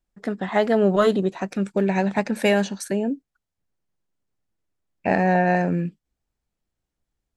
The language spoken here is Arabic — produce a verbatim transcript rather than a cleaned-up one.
بتحكم في حاجة، موبايلي بيتحكم في كل حاجة، بيتحكم فيا أنا شخصيا. أم...